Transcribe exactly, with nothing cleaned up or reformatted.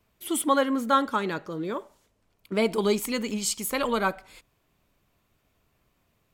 susmalarımızdan kaynaklanıyor. Ve dolayısıyla da ilişkisel olarak